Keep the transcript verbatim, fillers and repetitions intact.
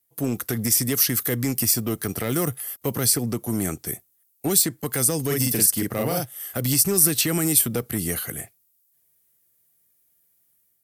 пункта, где сидевший в кабинке седой контролер попросил документы. Осип показал водительские права, объяснил, зачем они сюда приехали.